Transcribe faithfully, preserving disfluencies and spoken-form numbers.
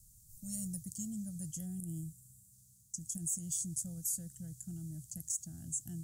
We are in the beginning of the journey to transition towards circular economy of textiles, and